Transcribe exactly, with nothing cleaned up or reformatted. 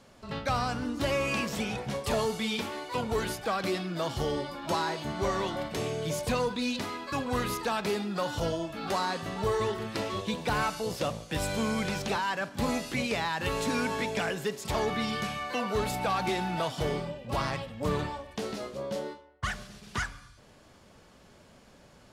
Gone lazy, Toby, the worst dog in the whole wide world. He's Toby, the worst dog in the whole wide world. He gobbles up his food, he's got a poopy attitude, because it's Toby, the worst dog in the whole wide world.